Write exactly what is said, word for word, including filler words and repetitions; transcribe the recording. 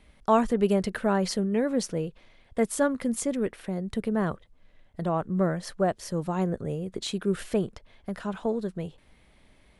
Arthur began to cry so nervously that some considerate friend took him out, and Aunt Mirth wept so violently that she grew faint and caught hold of me.